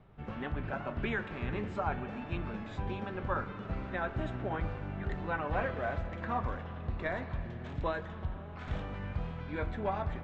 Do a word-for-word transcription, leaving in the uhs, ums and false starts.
And then we've got the beer can inside with the Yuengling steaming the burger. Now at this point, you can kind of let it rest and cover it, okay? But you have two options.